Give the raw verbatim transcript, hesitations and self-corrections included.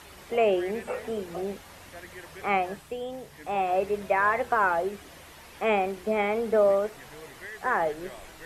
plain skin and seen at dark eyes, and then those eyes